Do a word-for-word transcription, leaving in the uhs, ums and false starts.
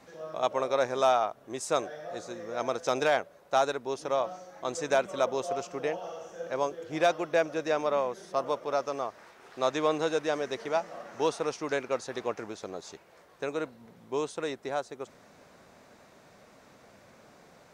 आपणकर हैला मिशन आमर चंद्रयान तादर बोसर अंशीदार थिला बोसर स्टूडेंट एवं हीराकुद डैम जदि आमर सर्वपुरातन नदीबंध जदि आम देखा बोसर स्टूडेंट कर सेठी कंट्रीब्यूशन अच्छी तेणुक बोसर इतिहास एक